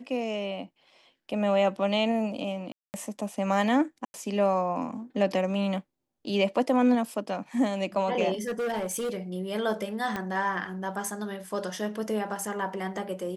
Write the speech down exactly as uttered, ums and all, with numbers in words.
que, que me voy a poner en, en esta semana, así lo, lo termino. Y después te mando una foto de cómo Dale, queda. eso te iba a decir, ni bien lo tengas, anda, anda pasándome fotos. Yo después te voy a pasar la planta que te